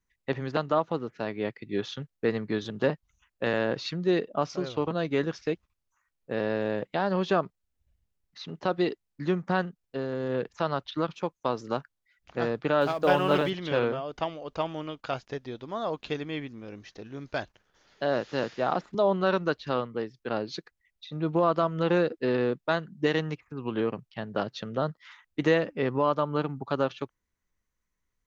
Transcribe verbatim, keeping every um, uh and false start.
Hepimizden daha fazla saygı hak ediyorsun benim gözümde. Ee, şimdi asıl Eyvallah. soruna gelirsek, ee, yani hocam, şimdi tabii lümpen ee, sanatçılar çok fazla. Heh. Ee, birazcık Ha, da ben onu onların bilmiyorum çağı. ya. O Tam o tam onu kastediyordum ama o kelimeyi bilmiyorum işte. Lümpen. Evet, evet, ya aslında onların da çağındayız birazcık. Şimdi bu adamları e, ben derinliksiz buluyorum kendi açımdan. Bir de e, bu adamların bu kadar çok